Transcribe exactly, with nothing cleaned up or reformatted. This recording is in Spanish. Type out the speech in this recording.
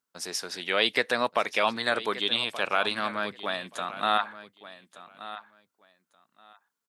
Entonces, socio, yo ahí que tengo parqueados mis Lamborghinis y Ferraris no me doy cuenta. Ah.